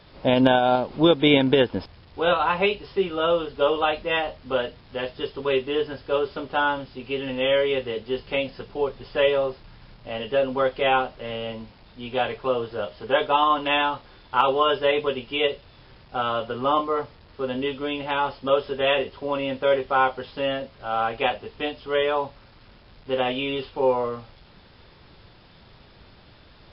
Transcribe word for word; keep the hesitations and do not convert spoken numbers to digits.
and uh, we'll be in business. Well, I hate to see Lowe's go like that, but that's just the way business goes sometimes. You get in an area that just can't support the sales, and it doesn't work out, and you got to close up. So they're gone now. I was able to get uh, the lumber for the new greenhouse, most of that at twenty and thirty-five percent. Uh, I got the fence rail that I use for